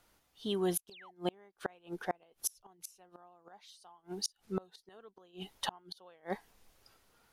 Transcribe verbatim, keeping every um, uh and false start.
He was given lyric writing credits on several Rush songs, most notably "Tom Sawyer".